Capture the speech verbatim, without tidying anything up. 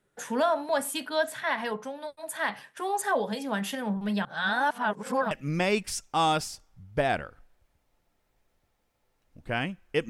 除了墨西哥菜，还有中东菜。中东菜我很喜欢吃那种什么羊啊、法说。It makes us better. Okay? It